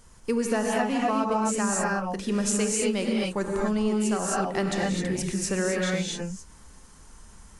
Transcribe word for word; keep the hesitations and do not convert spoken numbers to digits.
It was that heavy bobbing saddle that he must safely make before the pony itself would enter into his consideration.